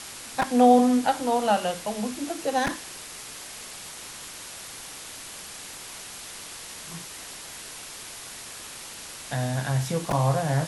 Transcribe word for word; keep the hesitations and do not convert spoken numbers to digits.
Arnold Arnold là là công bố chính thức chứ ta. À, à siêu khó đó hả?